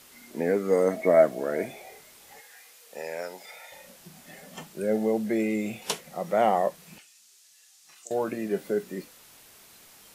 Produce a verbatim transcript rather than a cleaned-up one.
near the driveway, and there will be about forty to fifty